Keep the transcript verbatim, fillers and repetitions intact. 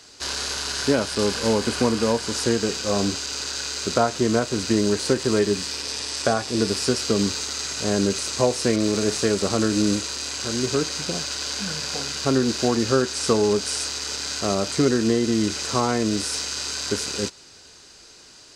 Yeah, so oh, I just wanted to also say that um, the back E M F is being recirculated back into the system, and it's pulsing, what did they say, it was one hundred and, how many hertz is that? one hundred forty hertz, so it's uh, two hundred eighty times this. It,